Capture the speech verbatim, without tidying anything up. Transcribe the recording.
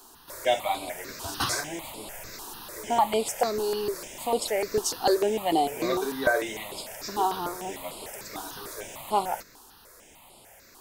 क्या प्लान है? हाँ नेक्स्ट तो हम सोच रहे कुछ एल्बम ही बनाएंगे। हाँ हाँ हाँ हाँ।